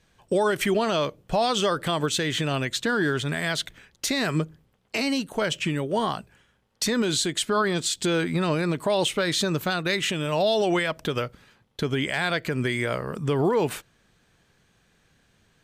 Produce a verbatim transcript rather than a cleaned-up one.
Or if you want to pause our conversation on exteriors and ask Tim any question you want, Tim is experienced, uh, you know, in the crawl space, in the foundation, and all the way up to the to the attic and the uh, the roof.